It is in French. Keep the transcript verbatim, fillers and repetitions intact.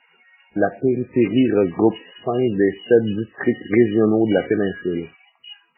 La périphérie regroupe cinq des sept districts régionaux de la péninsule.